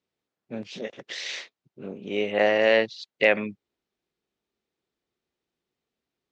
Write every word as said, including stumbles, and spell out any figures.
ये है स्टेम